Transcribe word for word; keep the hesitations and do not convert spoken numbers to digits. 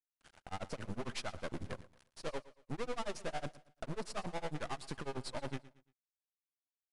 Uh, it's like a workshop that we do. So realize that we'll solve all of your obstacles, all of your